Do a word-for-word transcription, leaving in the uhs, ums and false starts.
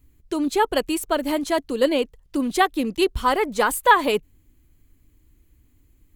तुमच्या प्रतिस्पर्ध्यांच्या तुलनेत तुमच्या किंमती फारच जास्त आहेत.